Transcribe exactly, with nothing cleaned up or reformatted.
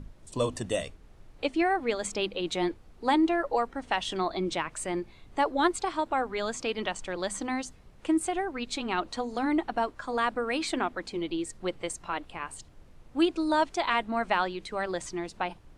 Flow today. If you're a real estate agent, lender, or professional in Jackson that wants to help our real estate investor listeners, consider reaching out to learn about collaboration opportunities with this podcast. We'd love to add more value to our listeners by